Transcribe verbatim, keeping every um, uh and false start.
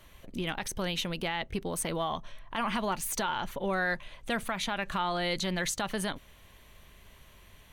you know, explanation we get, people will say, well, I don't have a lot of stuff, or they're fresh out of college and their stuff isn't